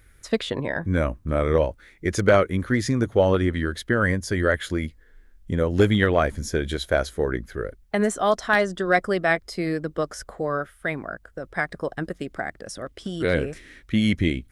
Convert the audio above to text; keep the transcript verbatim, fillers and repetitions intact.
It's fiction here. No, not at all. It's about increasing the quality of your experience so you're actually, you know, living your life instead of just fast-forwarding through it. And this all ties directly back to the book's core framework, the practical empathy practice, or P E P. Right. P E P.